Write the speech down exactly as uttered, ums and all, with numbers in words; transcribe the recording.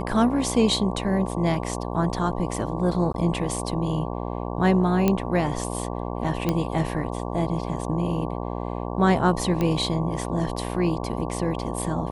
The conversation turns next on topics of little interest to me. My mind rests after the effort that it has made. My observation is left free to exert itself.